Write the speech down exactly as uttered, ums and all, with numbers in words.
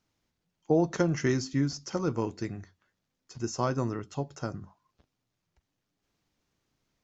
All countries use televoting to decide on their top ten.